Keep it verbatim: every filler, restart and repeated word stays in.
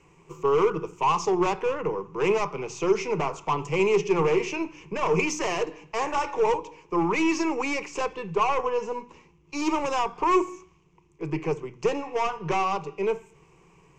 refer to the fossil record or bring up an assertion about spontaneous generation. No, he said, and I quote, "The reason we accepted Darwinism, even without proof, is because we didn't want God to interfere